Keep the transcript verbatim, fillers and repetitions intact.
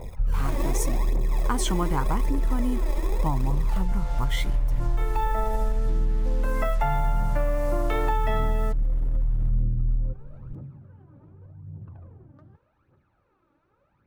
پردازیم. از شما دعوت می‌کنیم با ما همراه باشید.